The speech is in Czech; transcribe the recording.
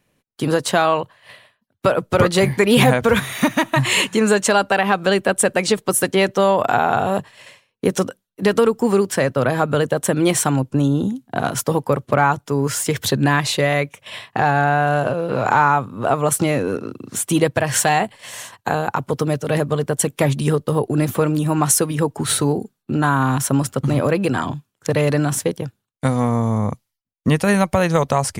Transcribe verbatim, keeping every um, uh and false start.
Tím začal pro, project rehab, pro, tím začala ta rehabilitace, takže v podstatě je to, je to, jde to ruku v ruce, je to rehabilitace mě samotný, z toho korporátu, z těch přednášek a, a vlastně z té deprese a potom je to rehabilitace každého toho uniformního masového kusu na samostatný originál, který je jeden na světě. Uh, mně tady napadají dvě otázky.